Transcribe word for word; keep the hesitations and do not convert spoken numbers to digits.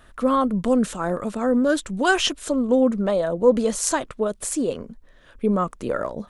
grand bonfire of our most worshipful Lord Mayor will be a sight worth seeing," remarked the Earl.